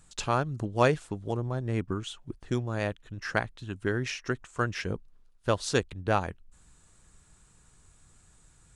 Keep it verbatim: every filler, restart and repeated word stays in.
At the time, the wife of one of my neighbors, with whom I had contracted a very strict friendship, fell sick and died.